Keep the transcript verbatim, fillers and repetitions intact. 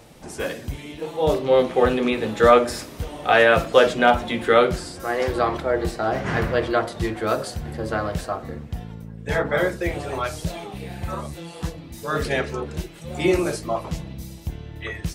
to say. Football is more important to me than drugs. I uh, pledge not to do drugs. My name is Amtar Desai. I pledge not to do drugs because I like soccer. There are better things in life to do than drugs. For example, eating this muffin is